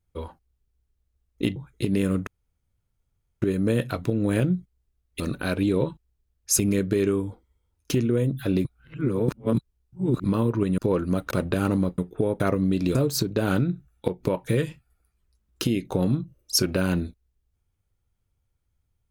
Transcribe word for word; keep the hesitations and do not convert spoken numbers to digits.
I nino dwe me abungwen aryo cinge bedo ki lweny aliglo ma orwenyo pol ma pa dano ma kwo kato milion. South Sudan opoke ki kom Sudan.